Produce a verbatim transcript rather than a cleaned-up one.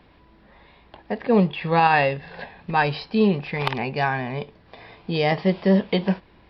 Let's go and drive my steam train I got in it. Yes, it's a, it's a